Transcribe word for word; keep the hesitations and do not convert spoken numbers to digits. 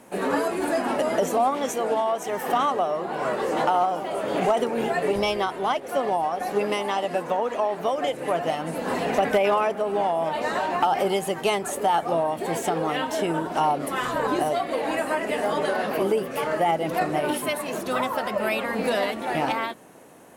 As long as the laws are followed, uh, whether we, we may not like the laws, we may not have a vote or voted for them, but they are the law. Uh, it is against that law for someone to um, uh, leak that information. He says he's doing it for the greater good. Yeah.